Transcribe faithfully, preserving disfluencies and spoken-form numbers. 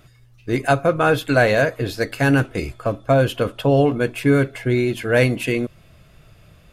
The uppermost layer is the canopy, composed of tall mature trees ranging